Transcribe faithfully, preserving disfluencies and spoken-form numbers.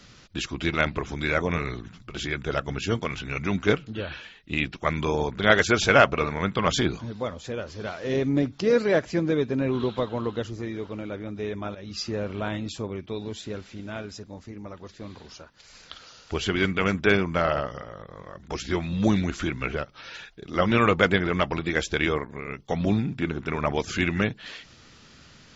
discutirla en profundidad con el presidente de la Comisión, con el señor Juncker, ya. Y cuando tenga que ser, será, pero de momento no ha sido. Bueno, será, será. Eh, ¿Qué reacción debe tener Europa con lo que ha sucedido con el avión de Malaysia Airlines, sobre todo si al final se confirma la cuestión rusa? Pues evidentemente una posición muy, muy firme. O sea, la Unión Europea tiene que tener una política exterior común, tiene que tener una voz firme